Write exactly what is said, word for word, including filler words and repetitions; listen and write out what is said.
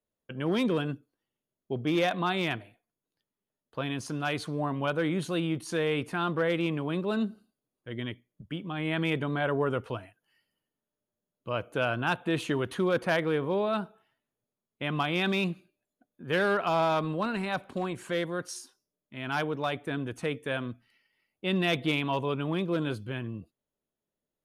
But New England will be at Miami, playing in some nice warm weather. Usually you'd say Tom Brady in New England, they're going to beat Miami, no matter where they're playing. But uh, not this year with Tua Tagovailoa and Miami. They're um, one and a half point favorites, and I would like them to take them in that game, although New England has been